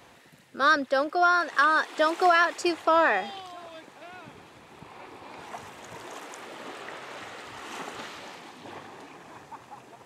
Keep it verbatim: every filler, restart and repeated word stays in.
Mom, don't go out, out don't go out too far.